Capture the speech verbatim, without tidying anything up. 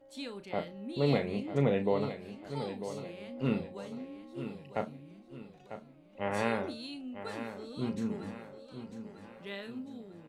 ครับไม่เหมือนไม่เหมือนเรนโบว์นะไม่เหมือนเรนโบว์นะอืมอืมครับอืมครับอ่าอ่าอืมอืมอืม